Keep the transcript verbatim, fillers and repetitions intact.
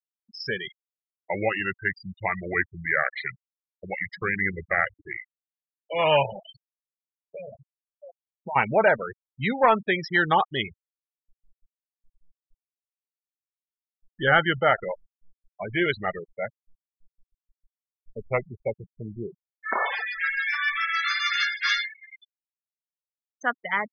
City. I want you to take some time away from the action. I want you training in the bat team. Oh. Fine, whatever. You run things here, not me. You have your backup. I do, as a matter of fact. Let's hope the stuff is some good. What's up, Dad?